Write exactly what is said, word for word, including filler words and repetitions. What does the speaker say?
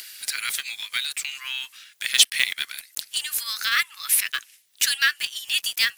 و طرف مقابلتون رو بهش پی ببرید. اینو واقعا موافقم، چون من به اینه دیدم